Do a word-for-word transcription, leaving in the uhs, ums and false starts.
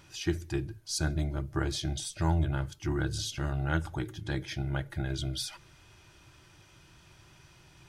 shifted, sending vibrations strong enough to register on earthquake detection mechanisms.